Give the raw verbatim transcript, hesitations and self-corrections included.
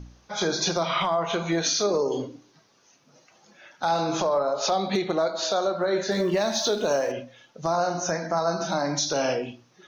to the heart of your soul. And for some people out celebrating yesterday, Saint Valentine's Day,